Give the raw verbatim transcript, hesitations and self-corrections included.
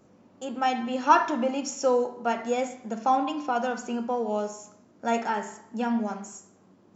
It might be hard to believe so, but yes, the founding father of Singapore was like us, young ones.